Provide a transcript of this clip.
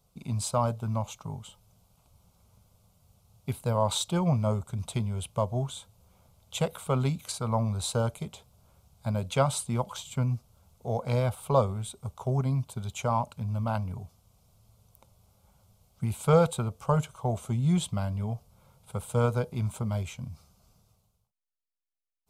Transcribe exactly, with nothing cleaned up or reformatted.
inside the nostrils. If there are still no continuous bubbles, check for leaks along the circuit and adjust the oxygen or air flows according to the chart in the manual. Refer to the Protocol for Use manual for further information.